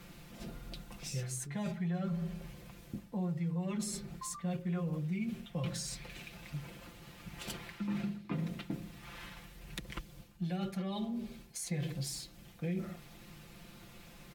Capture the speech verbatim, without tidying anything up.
Yes, scapula of the horse, scapula of the ox. Lateral surface. Okay.